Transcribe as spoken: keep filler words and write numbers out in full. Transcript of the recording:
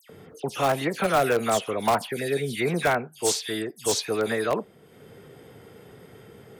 o tahliye kararlarından sonra mahkemelerin yeniden dosyayı dosyalarını ele alıp